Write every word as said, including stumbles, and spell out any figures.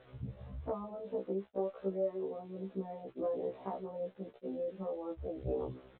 Following her baseball career, Williams married Leonard Hathaway and continued her work in film.